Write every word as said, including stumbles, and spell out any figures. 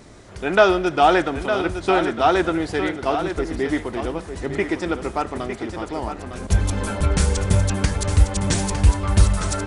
ரெண்டாவது வந்து தாலே தம் சொன்னாரு. சோ இந்த தாலே தம்யும் சரி கவுசி ஸ்பைசி பேபி பொட்டேட்டோ எப்படி கிச்சன்ல ப்ரிப்பேர் பண்ணாங்கன்னு சொல்லி பார்க்கலாம்.